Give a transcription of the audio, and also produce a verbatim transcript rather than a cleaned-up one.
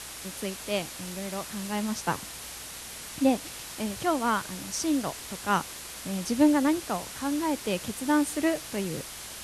についていろいろ考えました。で、えー、今日はあの進路とか、えー、自分が何かを考えて決断するという